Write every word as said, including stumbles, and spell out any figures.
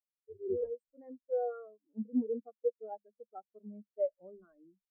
Noi spunem că, în primul rând, faptul că această platformă este online